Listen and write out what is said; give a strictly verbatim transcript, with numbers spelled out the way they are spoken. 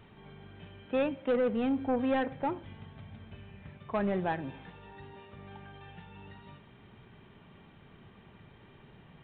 que quede bien cubierto con el barniz.